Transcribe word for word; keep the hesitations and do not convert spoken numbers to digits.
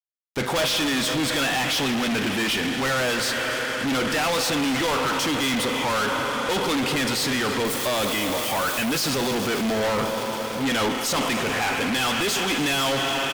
The question is who's going to actually win the division. Whereas, you know, Dallas and New York are two games apart. Oakland and Kansas City are both a game apart. And this is a little bit more, you know, something could happen. Now, this week now,